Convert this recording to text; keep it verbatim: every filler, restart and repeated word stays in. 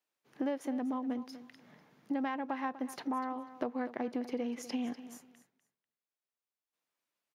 lives in the moment. No matter what happens tomorrow, the work I do today stands.